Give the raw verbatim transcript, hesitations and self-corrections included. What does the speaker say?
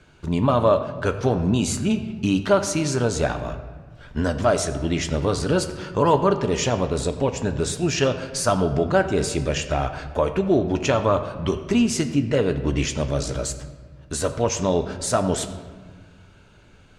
Внимава какво мисли и как се изразява. На двайсет годишна възраст Робърт решава да започне да слуша само богатия си баща, който го обучава до трийсет и девет годишна възраст. Започнал само с